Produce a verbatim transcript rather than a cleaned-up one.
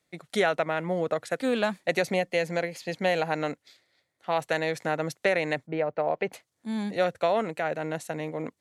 kieltämään muutokset. Kyllä. Että jos miettii esimerkiksi, siis meillähän on haasteena just nämä tämmöiset perinnebiotoopit, mm. jotka on käytännössä niin kuin